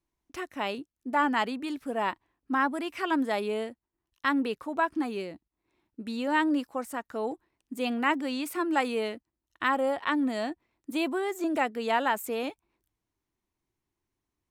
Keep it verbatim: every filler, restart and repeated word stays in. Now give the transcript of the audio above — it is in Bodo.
थाखाय दानारि बिलफोरा माबोरै खालामजायो, आं बेखौ बाख्नायो। बियो आंनि खरसाखौ जेंना गैयै सामलायो आरो आंनो जेबो जिंगा गैयालासे